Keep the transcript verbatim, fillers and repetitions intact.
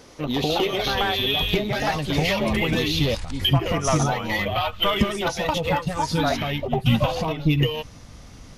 You shit back, get back to your winning shit. You fucking love that game. Throw yourself off a council estate, you fucking